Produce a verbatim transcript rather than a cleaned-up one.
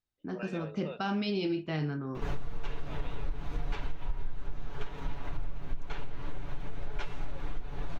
なんかその鉄板メニューみたいなの。